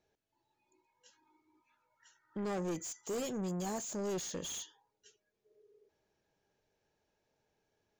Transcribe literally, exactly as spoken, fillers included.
Но ведь ты меня слышишь.